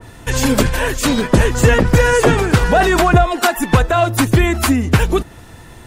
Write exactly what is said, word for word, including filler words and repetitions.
Balibona mukati bata utifiti